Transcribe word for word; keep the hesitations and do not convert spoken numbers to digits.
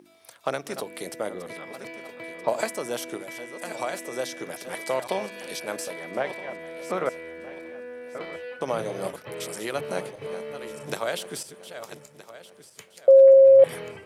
hanem titokként megőrzöm. Ha ezt az esküvet, ha ezt az esküvet megtartom, és nem szegem meg, örve tudományomnak és az életnek, de ha esküszünk, de ha esküszünk,